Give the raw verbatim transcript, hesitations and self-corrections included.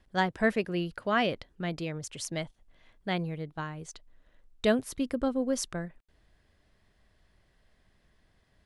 "Lie perfectly quiet, my dear Mister Smith," Lanyard advised. "Don't speak above a whisper."